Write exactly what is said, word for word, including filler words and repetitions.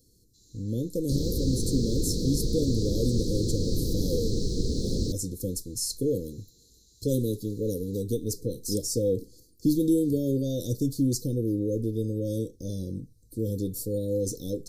a month and a half, almost two months, he's been lighting the edge on fire um, as a defenseman, scoring, playmaking, whatever, you know, getting his points. Yeah. So he's been doing very well. I think he was kind of rewarded in a way. Um, granted, Ferraro's out